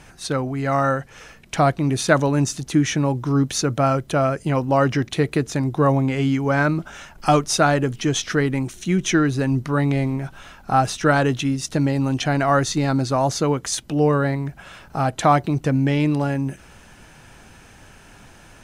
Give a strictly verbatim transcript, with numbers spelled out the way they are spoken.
So we are talking to several institutional groups about, uh, you know, larger tickets and growing A U M outside of just trading futures and bringing uh, strategies to mainland China. R C M is also exploring uh, talking to mainland